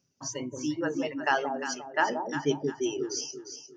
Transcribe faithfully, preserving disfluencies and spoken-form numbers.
sencillo al mercado musical y de videos.